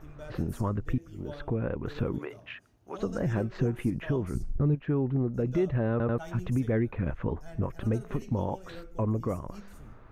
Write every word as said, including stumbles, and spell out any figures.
since why the people in the square were so rich was that they had so few children, and the children that they did have had to be very careful not to make footmarks on the grass.